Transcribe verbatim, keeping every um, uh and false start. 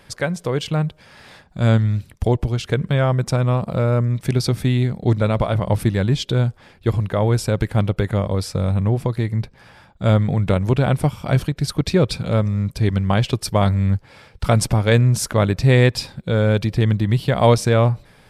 aus ganz Deutschland. Ähm, Brotbericht kennt man ja mit seiner ähm, Philosophie und dann aber einfach auch Filialisten. Jochen Gaue, sehr bekannter Bäcker aus äh, Hannover-Gegend. Ähm, und dann wurde einfach eifrig diskutiert. Ähm, Themen Meisterzwang, Transparenz, Qualität, äh, die Themen, die mich ja auch sehr